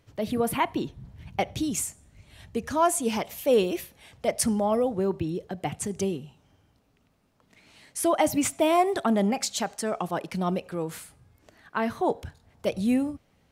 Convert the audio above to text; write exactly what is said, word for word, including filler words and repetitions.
that he was happy, at peace, because he had faith that tomorrow will be a better day. So as we stand on the next chapter of our economic growth, I hope that you